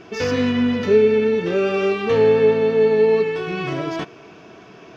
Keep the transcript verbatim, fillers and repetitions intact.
Sing to the Lord.